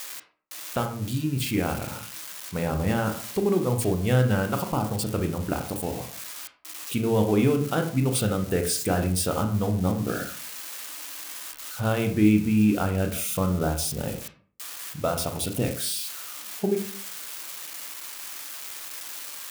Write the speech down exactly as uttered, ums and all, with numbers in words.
Tanggi ni Chiara. Maya-maya, tumunog ang phone niya na nakapatong sa tabi ng plato ko. Kinuha ko yun at binuksan ang text galing sa unknown number. Hi baby, I had fun last night. Basa ko sa text. Humi...